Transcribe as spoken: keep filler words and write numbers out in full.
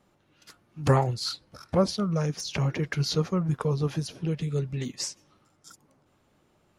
Brown's personal life started to suffer because of his political beliefs.